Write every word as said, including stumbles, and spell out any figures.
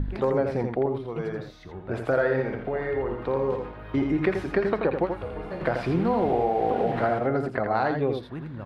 con ese impulso de, de estar ahí en el juego y todo. ¿Y, y qué, qué es lo que apuesta? ¿Casino o, o carreras de caballos?